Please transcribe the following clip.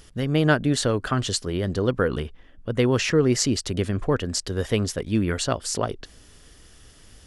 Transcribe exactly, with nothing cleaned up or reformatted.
They may not do so consciously and deliberately, but they will surely cease to give importance to the things that you yourself slight.